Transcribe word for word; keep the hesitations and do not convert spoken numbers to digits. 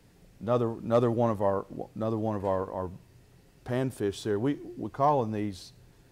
Another another one of our another one of our, our panfish there. We we calling these